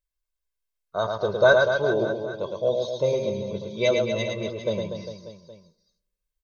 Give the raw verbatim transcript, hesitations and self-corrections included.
After that fool, the whole stadium was yelling angry things.